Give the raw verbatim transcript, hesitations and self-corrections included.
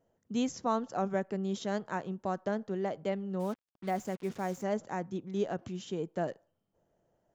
These forms of recognition are important to let them know their sacrifices are deeply appreciated.